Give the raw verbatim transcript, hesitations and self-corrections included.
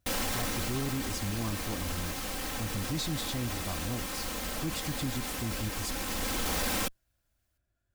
Adaptability is more important than ever. When conditions change without notice, quick strategic thinking is